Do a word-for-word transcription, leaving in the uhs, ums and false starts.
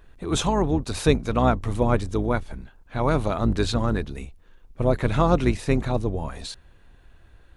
It was horrible to think that I had provided the weapon, however undesignedly, but I could hardly think otherwise.